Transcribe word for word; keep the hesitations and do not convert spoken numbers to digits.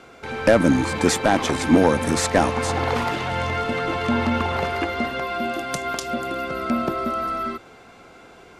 Evans dispatches more of his scouts.